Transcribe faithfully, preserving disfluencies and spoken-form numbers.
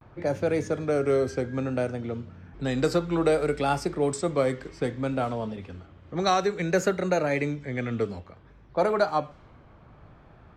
കാഫെ റേസറിൻ്റെ ഒരു സെഗ്മെൻറ്റ് ഉണ്ടായിരുന്നെങ്കിലും ഇന്ന് ഇൻ്റർസെപ്റ്റിലൂടെ ഒരു ക്ലാസിക് റോഡ്സ്റ്റർ ബൈക്ക് സെഗ്മെൻറ്റാണ് വന്നിരിക്കുന്നത്. നമുക്ക് ആദ്യം ഇൻ്റർസെപ്റ്ററിൻ്റെ റൈഡിങ് എങ്ങനെയുണ്ടെന്ന് നോക്കാം. കുറേ കൂടെ അപ്പ്